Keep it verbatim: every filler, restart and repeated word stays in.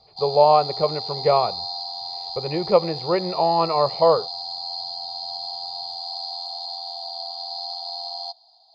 the law and the covenant from God. But the new covenant is written on our heart.